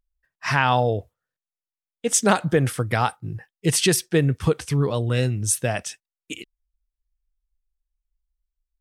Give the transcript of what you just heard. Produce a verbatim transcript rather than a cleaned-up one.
how it's not been forgotten. It's just been put through a lens that it,